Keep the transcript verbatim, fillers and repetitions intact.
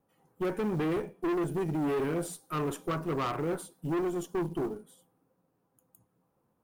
Hi ha també unes vidrieres en les quatre barres i unes escultures.